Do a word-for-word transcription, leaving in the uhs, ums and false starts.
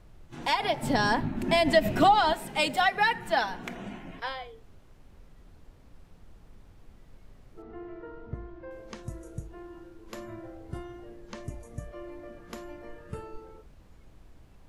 editor, and of course, a director. I...